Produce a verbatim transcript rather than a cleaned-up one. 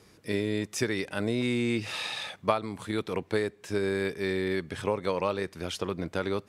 תראי, אני בעל מומחיות אירופאית בכירורגיה אוראלית והשתלות דנטליות.